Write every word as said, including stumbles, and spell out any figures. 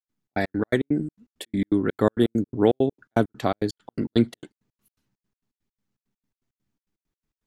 I am writing to you regarding the role advertised on LinkedIn.